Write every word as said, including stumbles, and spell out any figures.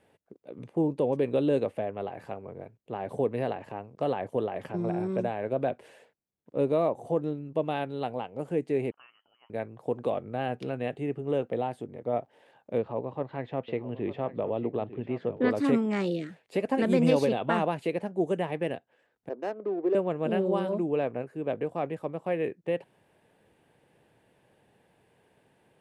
พูดตรงๆว่าเบนก็เลิกกับแฟนมาหลายครั้งเหมือนกันหลายคนไม่ใช่หลายครั้งก็หลายคนหลายครั้อืงแหละก็ได้มแล้วก็แบบเออก็คนประมาณหลังๆก็เคยเจอเหตุกันคนก่อนหน้าแล้วเนี้ยที่เพิ่งเลิกไปล่าสุดเนี่ยก็เออเขาก็ค่อนข้างชอบเช็คมือถือชอบแบบว่าลุกล้ำพื้นที่ส่วนตัวแล้วเราเช็คทำไงอะเช็คกระทั่งแล้วเบนอีเมลไปได้เช็กเปล่าน่ะบ้าป่ะเช็คกระทั่ง Google Drive ไปน่ะแบบนั่งดูไปเรื่องวันมาโอ้นั่งว่างดูอะไรแบบนั้นคือแบบด้วยความที่เขาไม่ค่อยได้ได้